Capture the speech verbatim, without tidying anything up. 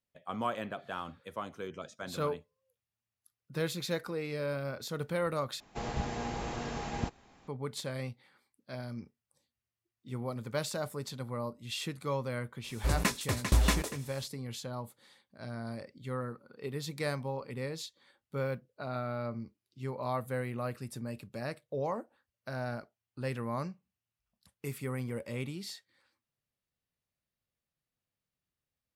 I might end up down if I include like spender so, money. There's exactly uh, so the paradox. I would say um, you're one of the best athletes in the world. You should go there because you have the chance. You should invest in yourself. Uh, you're. It is a gamble. It is, but um, you are very likely to make it back. Or uh, later on, if you're in your eighties.